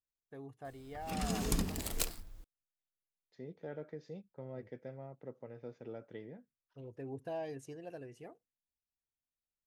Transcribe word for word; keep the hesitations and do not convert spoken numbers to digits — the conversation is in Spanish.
¿Te gustaría hacer una trivia? Sí, claro que sí. ¿Cómo de qué tema propones hacer la trivia? ¿O te gusta el cine y la televisión?